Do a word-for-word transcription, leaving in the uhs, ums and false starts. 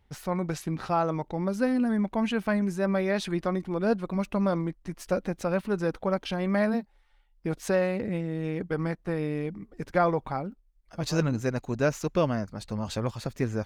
אסונו בשמחה על המקום הזה, אלא ממקום שלפעמים זה מה יש ואיתו נתמודד, וכמו שאתה אומר, תצרף לזה את כל הקשיים האלה, יוצא אה, באמת אה, אתגר לא קל. אבל שזה זה נקודה סופר מעניינת, מה שאתה אומר, עכשיו לא חשבתי על זה